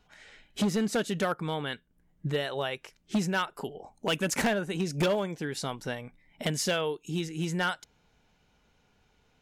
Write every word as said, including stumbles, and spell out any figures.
he's in such a dark moment that, like, he's not cool. Like, that's kind of the, he's going through something, and so he's he's not